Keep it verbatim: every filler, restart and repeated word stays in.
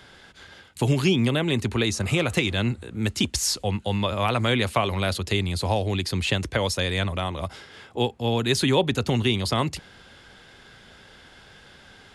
För hon ringer nämligen till polisen hela tiden med tips om, om alla möjliga fall hon läser i tidningen, så har hon liksom känt på sig det ena och det andra. Och, och det är så jobbigt att hon ringer så antingen